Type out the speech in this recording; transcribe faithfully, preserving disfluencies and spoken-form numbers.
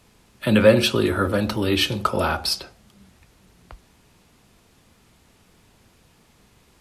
and eventually her ventilation collapsed.